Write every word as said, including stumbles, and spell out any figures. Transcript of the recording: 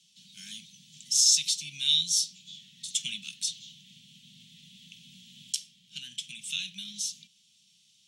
All right, sixty mils is twenty bucks. one hundred twenty-five mils.